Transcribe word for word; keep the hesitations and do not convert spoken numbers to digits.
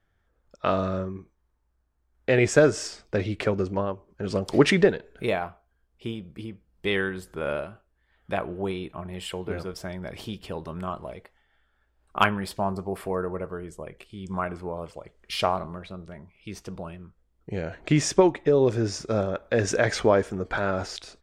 Um, and he says that he killed his mom and his uncle, which he didn't. Yeah, he he bears the that weight on his shoulders yeah. of saying that he killed them, not like I'm responsible for it or whatever. He's like, he might as well have like shot him or something. He's to blame. Yeah, he spoke ill of his uh, his ex-wife in the past.